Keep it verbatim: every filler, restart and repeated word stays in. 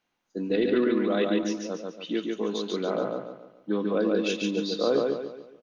The neighbouring ridings are Pierrefonds-Dollard, Dorval-lès-Neuvesol,